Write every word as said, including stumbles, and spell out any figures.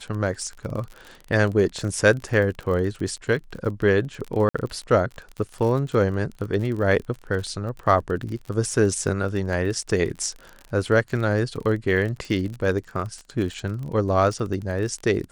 from Mexico, and which in said territories restrict, abridge, or obstruct the full enjoyment of any right of person or property of a citizen of the United States, as recognized or guaranteed by the Constitution or laws of the United States